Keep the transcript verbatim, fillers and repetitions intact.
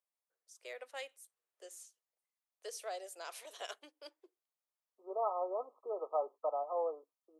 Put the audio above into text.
scared of heights, this this ride is not for them. You know, I am scared of heights, but I always see